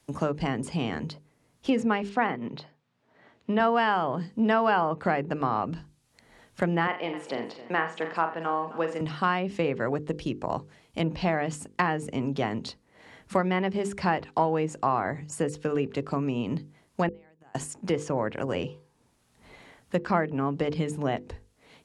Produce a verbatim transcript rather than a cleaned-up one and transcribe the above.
Clopin's hand. "He is my friend." "Noel! Noel!" cried the mob. From that instant, Master Coppenole was in high favor with the people, in Paris as in Ghent. For men of his cut always are, says Philippe de Comines, when they are thus disorderly. The cardinal bit his lip.